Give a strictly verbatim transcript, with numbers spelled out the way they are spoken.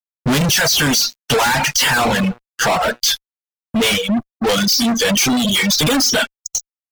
Winchester's Black Talon product name was eventually used against them.